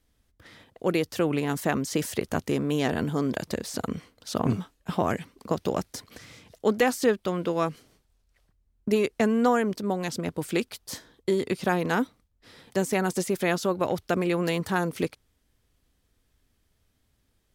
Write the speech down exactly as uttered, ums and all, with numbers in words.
Och det är troligen femsiffrigt, att det är mer än hundratusen som mm. har gått åt. Och dessutom då, det är enormt många som är på flykt i Ukraina. Den senaste siffran jag såg var åtta miljoner internflykt.